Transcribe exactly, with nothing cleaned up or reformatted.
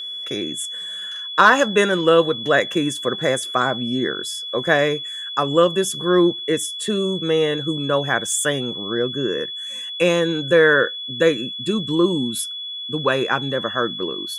Keys. I have been in love with Black Keys for the past five years. Okay. I love this group. It's two men who know how to sing real good. And they're, they do blues the way I've never heard blues.